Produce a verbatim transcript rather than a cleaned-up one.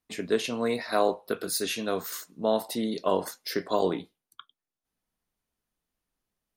traditionally held the position of Mufti of Tripoli.